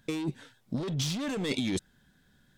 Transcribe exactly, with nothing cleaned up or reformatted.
a legitimate use.